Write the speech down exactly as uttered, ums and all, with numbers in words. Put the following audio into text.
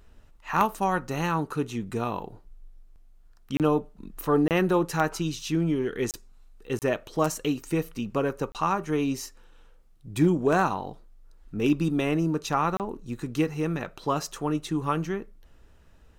How far down could you go? You know, Fernando Tatis Junior is is at plus eight fifty, but if the Padres do well, maybe Manny Machado, you could get him at plus twenty-two hundred.